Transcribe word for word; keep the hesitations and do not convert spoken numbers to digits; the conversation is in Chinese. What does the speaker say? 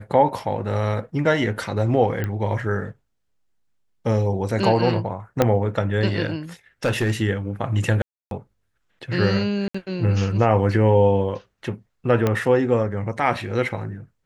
高考的应该也卡在末尾。如果要是呃我在高中的嗯嗯话，那么我感觉也嗯嗯再学习也无法弥天。就是嗯嗯嗯，那我就就那就说一个，比方说大学的场景。